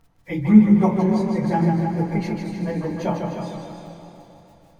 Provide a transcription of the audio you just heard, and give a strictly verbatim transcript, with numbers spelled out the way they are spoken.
A group of doctors examined the patient's medical charts.